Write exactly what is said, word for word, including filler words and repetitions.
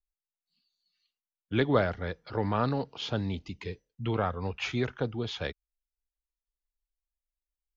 Le guerre romano-sannitiche durarono circa due secoli.